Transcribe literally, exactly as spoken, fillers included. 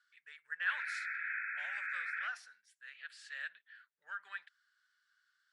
They renounce all of those lessons. They have said, we're going to